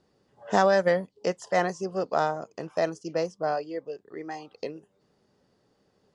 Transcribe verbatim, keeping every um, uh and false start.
However, its fantasy football and fantasy baseball yearbook remained in.